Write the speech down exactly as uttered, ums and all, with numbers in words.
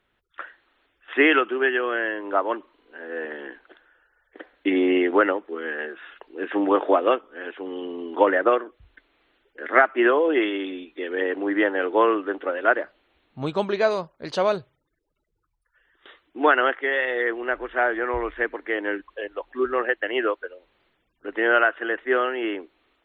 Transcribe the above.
Sí, lo tuve yo en Gabón. Eh, y bueno, pues es un buen jugador, es un goleador, es rápido y que ve muy bien el gol dentro del área. ¿Muy complicado el chaval? Bueno, es que una cosa yo no lo sé porque en, el, en los clubes no los he tenido, pero lo he tenido en la selección y,